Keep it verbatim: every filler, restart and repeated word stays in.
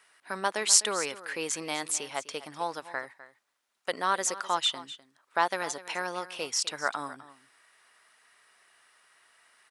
Her mother's story of Crazy Nancy had taken hold of her, but not as a caution, rather as a parallel case to her own.